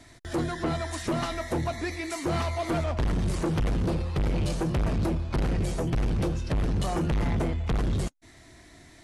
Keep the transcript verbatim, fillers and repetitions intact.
Turn around and was trying to put my dick in the mouth. I let her. It's time for